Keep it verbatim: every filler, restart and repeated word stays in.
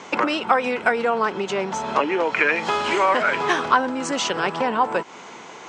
Like me, or you, or you don't like me, James? Are you okay? You all right? I'm a musician. I can't help it.